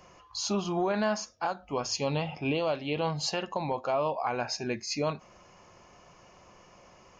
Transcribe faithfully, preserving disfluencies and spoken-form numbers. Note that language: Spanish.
Sus buenas actuaciones le valieron ser convocado a la selección.